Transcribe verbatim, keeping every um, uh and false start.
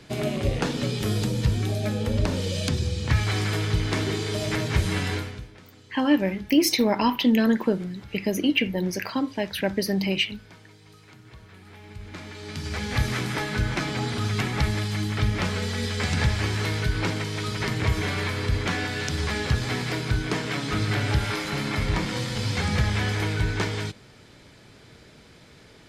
However, these two are often non-equivalent because each of them is a complex representation.